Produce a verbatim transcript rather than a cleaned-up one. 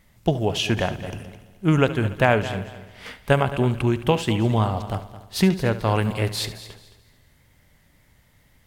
puhua sydämelleni. Yllätyin täysin. Tämä tuntui tosi Jumalalta, siltä jota olin etsinyt.